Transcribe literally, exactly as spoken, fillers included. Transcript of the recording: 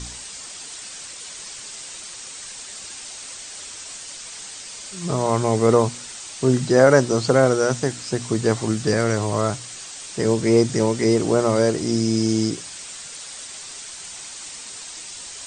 No, no, pero full chévere, entonces la verdad se, se escucha full chévere, joda. Tengo que ir, tengo que ir. Bueno, a ver, y